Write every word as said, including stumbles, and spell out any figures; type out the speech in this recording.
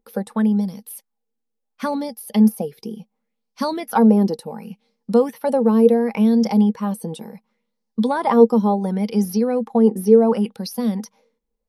for twenty minutes. Helmets and safety. Helmets are mandatory, both for the rider and any passenger. Blood alcohol limit is zero point zero eight percent,